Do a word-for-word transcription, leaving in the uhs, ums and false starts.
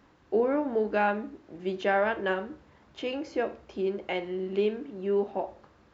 Arumugam Vijiaratnam Chng Seok Tin and Lim Yew Hock